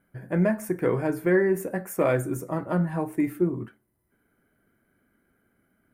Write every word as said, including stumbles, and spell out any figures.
And Mexico has various excises on unhealthy food.